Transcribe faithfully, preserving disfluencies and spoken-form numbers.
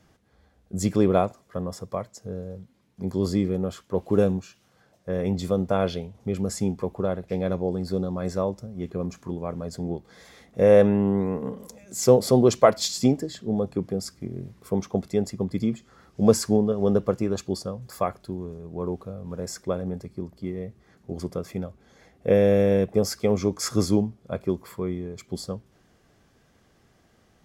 desequilibrado para a nossa parte. Uh, inclusive, nós procuramos, uh, em desvantagem, mesmo assim, procurar ganhar a bola em zona mais alta e acabamos por levar mais um golo. Um, são, são duas partes distintas, uma que eu penso que fomos competentes e competitivos, uma segunda, onde a partir da expulsão, de facto, uh, o Arouca merece claramente aquilo que é o resultado final. Uh, penso que é um jogo que se resume àquilo que foi a expulsão.